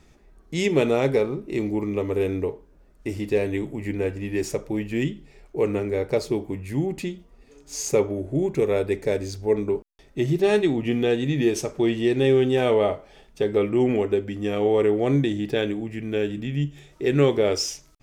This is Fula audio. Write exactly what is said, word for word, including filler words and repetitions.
imanagal e gurdam rendo e hitande ujunaji ɗiɗi e sappo e joyi o nanga kaso ko juuti sabu hutorade kalis bonɗo. E hitande ujunnaji ɗiɗi e sappo e jeenayi o ñaawa caggal ɗum o ɗaɓɓi ñaawore wonde hitande ujunnaji ɗiɗi e nogas.